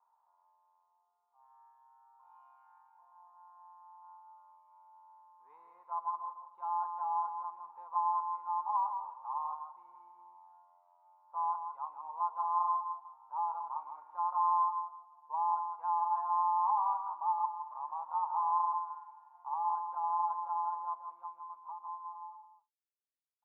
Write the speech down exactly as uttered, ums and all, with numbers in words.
वेदमनुच्चाचार्यन्ते वासिनमनुशास्ति सत्यं वद धर्मं चर स्वाध्यायानमा प्रमदः आचार्याय प्रियं धनम्